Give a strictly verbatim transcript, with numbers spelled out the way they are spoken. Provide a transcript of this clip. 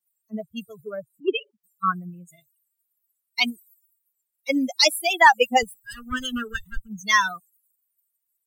and the people who are feeding on the music. And and I say that because I want to know what happens now.